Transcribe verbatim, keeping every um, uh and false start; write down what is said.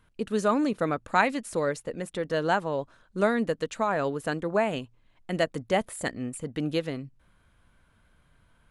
It was only from a private source that Mister de Leval learned that the trial was underway and that the death sentence had been given.